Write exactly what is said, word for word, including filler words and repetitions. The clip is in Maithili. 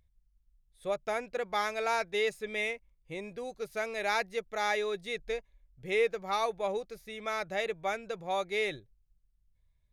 स्वतन्त्र बाङ्ग्लादेशमे हिन्दूक सङ्ग राज्य प्रायोजित भेदभाव बहुत सीमा धरि बन्द भऽ गेल।